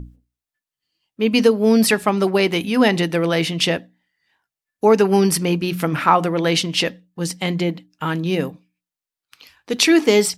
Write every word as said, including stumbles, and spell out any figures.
Maybe the wounds are from the way that you ended the relationship, or the wounds may be from how the relationship was ended on you. The truth is,